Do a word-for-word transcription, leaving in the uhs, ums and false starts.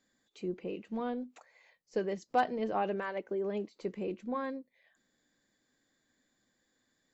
to page one. So this button is automatically linked to page one.